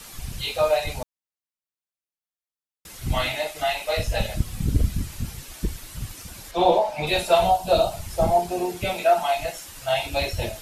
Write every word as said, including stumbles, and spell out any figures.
ये का value minus nine by seven. तो मुझे सम of the some of the root क्या मिला, माइनस नाइन बाई सेवन।